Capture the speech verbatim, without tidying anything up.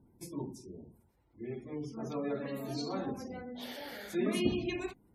Інструкція. Ви як мені сказали, як вона називається? Це